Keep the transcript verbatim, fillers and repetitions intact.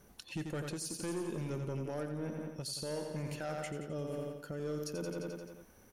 He participated in the bombardment, assault and capture of Koyotep.